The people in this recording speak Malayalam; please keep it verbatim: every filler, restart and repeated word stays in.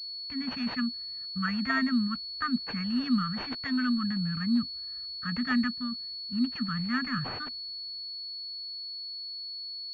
ശേഷം മൈതാനം മൊത്തം ചളിയും അവശിഷ്ടങ്ങളും കൊണ്ട് നിറഞ്ഞു. അത് കണ്ടപ്പോ എനിക്ക് വല്ലാതെ അസ്വസ്ഥ